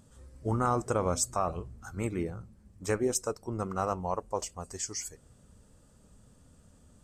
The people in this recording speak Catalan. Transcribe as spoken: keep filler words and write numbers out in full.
Una altra vestal, Emília, ja havia estat condemnada a mort pels mateixos fets.